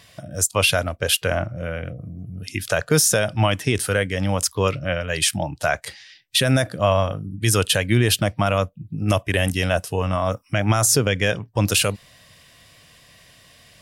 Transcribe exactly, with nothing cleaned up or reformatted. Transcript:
Ezt vasárnap este hívták össze, majd hétfő reggel nyolckor le is mondták. És ennek a bizottságülésnek már a napirendjén lett volna, meg már szövege pontosabb.